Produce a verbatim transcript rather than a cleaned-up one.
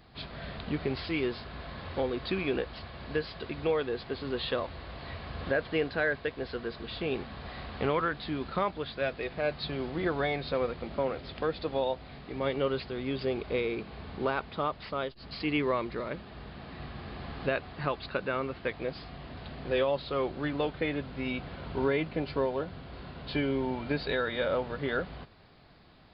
you can see is only two units. This, ignore this, this is a shelf. That's the entire thickness of this machine. In order to accomplish that, they've had to rearrange some of the components. First of all, you might notice they're using a laptop-sized C D ROM drive. That helps cut down the thickness. They also relocated the RAID controller to this area over here.